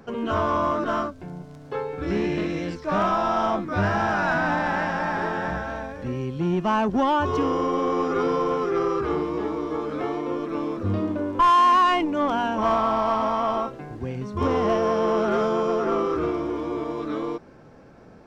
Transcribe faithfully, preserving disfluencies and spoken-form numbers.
Nona, please come back. Believe I want you. I know I always will.